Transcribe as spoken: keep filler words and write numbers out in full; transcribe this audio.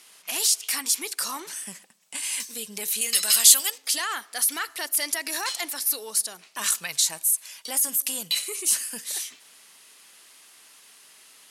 Echt? Kann ich mitkommen? Wegen der vielen Überraschungen? Klar, das Marktplatzcenter gehört einfach zu Ostern. Ach, mein Schatz, lass uns gehen.